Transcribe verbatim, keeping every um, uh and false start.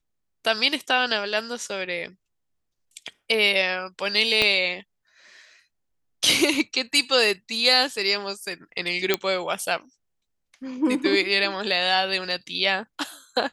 También estaban hablando sobre, eh, ponele, ¿qué, qué tipo de tía seríamos en, en el grupo de WhatsApp? Si tuviéramos la edad de una tía.